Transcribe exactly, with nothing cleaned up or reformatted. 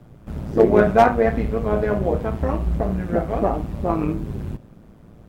So was that where people got their water from, from the river? From, from